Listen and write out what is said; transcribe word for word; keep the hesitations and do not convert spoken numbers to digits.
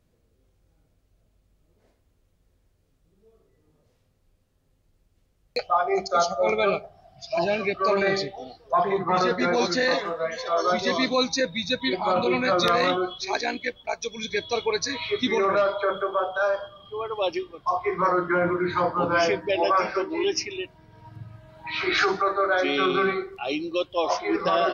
গ্রেপ্তার হয়েছে। বিজেপি বলছে বিজেপি বলছে বিজেপির আন্দোলনের জেরে শাহজাহানকে রাজ্য পুলিশ গ্রেপ্তার করেছে, কি বলবেন? চট্টোপাধ্যায় বলেছিলেন আইনগত অসুবিধা